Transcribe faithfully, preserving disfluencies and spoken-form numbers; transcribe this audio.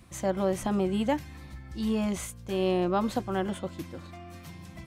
hacerlo de esa medida y este vamos a poner los ojitos.